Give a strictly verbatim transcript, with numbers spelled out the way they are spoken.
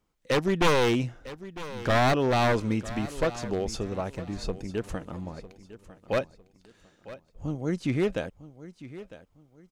every day, every day, God allows me to be flexible so that I can do something different. I'm like, what? What? Where did you hear that? Where did you hear that?